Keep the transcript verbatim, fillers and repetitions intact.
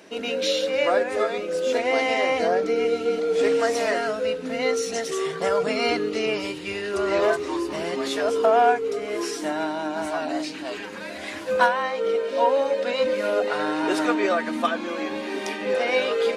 Right, Tony? Shake my hand, guys. Shake my hand. Tell me, princess, now when did you let your heart decide? I can open your eyes. This is gonna be like a five million video. Thank you.